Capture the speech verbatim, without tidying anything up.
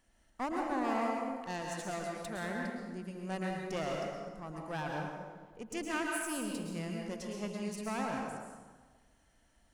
On the morrow, as Charles returned, leaving Leonard dead upon the gravel, it did not seem to him that he had used violence.